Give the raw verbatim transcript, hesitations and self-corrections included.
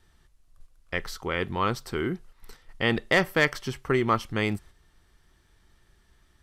x squared minus two. And fx just pretty much means